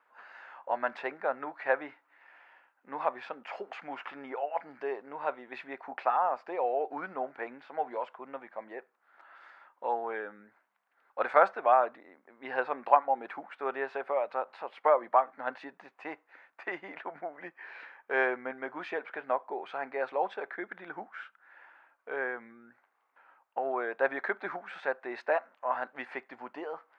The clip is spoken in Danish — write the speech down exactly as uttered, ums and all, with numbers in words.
Og man tænker, nu kan vi, nu har vi sådan trosmusklen i orden. Det, nu har vi, hvis vi kunne klare os derovre uden nogen penge, så må vi også kunne, når vi kommer hjem. Og, øh, og det første var, at vi havde sådan en drøm om et hus. Det var det, jeg sagde før. Så, så spørger vi banken, og han siger, det, det, det er helt umuligt. Øh, men med Guds hjælp skal det nok gå. Så han gav os lov til at købe et lille hus. Øh, og øh, da vi har købt det hus og sat det i stand, og han, vi fik det vurderet,